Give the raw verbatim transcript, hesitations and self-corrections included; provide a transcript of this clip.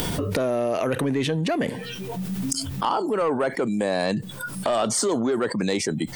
Uh, a recommendation, Jiaming? I'm going to recommend, uh, this is a weird recommendation because